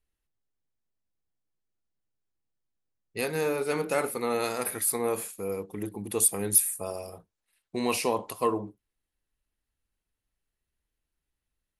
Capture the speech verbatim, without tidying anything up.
يعني زي ما انت عارف انا اخر سنه في كليه كمبيوتر ساينس ف ومشروع التخرج.